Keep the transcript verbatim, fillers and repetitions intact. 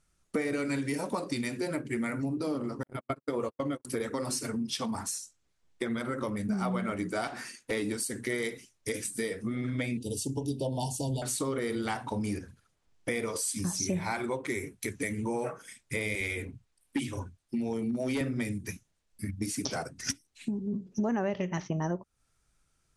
Pero en el viejo continente, en el primer mundo, lo que es la parte de Europa, me gustaría conocer mucho más. ¿Qué me recomienda? Ah, bueno, Mm, ahorita eh, yo sé que este, me interesa un poquito más hablar sobre la comida, pero sí, sí, es así. algo que, que tengo eh, fijo, muy, muy en mente, visitarte. Mm, Bueno, a ver, relacionado.